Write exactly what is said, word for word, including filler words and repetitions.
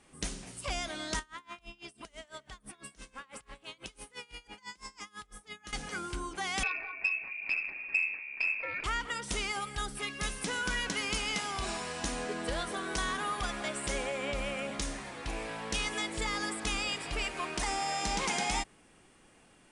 telling lies. Well, that's no surprise. Can you see them? See right through them. Have no shield, no secrets to reveal. It doesn't matter what they say. In the jealous games people play.